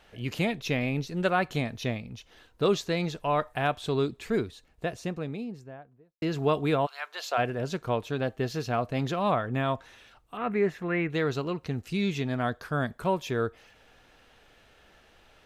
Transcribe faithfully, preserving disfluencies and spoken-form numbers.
you can't change and that I can't change. Those things are absolute truths. That simply means that this is what we all have decided as a culture, that this is how things are. Now, obviously, there is a little confusion in our current culture